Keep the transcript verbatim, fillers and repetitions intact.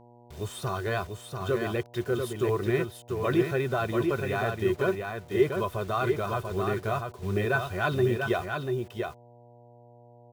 غصہ آ گیا جب الیکٹریکل اسٹور نے بڑی خریداریوں پر رعایت دے کر ایک وفادار گاہک ہونے کا میرا خیال نہیں کیا۔